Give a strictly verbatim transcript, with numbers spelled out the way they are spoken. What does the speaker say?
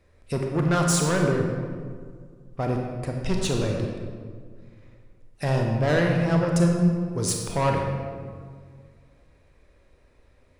It would not surrender, but it capitulated, and Barry Hamilton was pardoned.